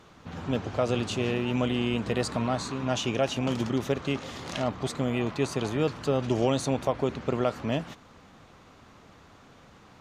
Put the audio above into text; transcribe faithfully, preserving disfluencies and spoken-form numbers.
сме показали, че имали интерес към наши, наши играчи, имали добри оферти, пускаме ги да отидат да се развиват. Доволен съм от това, което привляхме.